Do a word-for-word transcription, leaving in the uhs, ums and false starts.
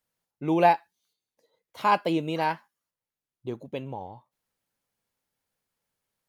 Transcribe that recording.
รู้แล้วถ้าธีมนี้นะเดี๋ยวกูเป็นหมอ